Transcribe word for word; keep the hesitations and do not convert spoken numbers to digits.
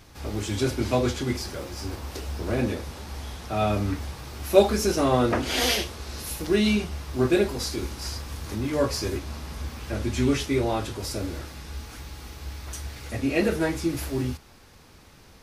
which has just been published two weeks ago. This is brand new. Um, focuses on three rabbinical students in New York City at the Jewish Theological Seminary. At the end of nineteen forty,